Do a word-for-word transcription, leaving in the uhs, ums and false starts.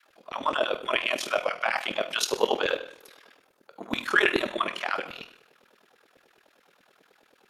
I want to want to answer that by backing up just a little bit. We created M one Academy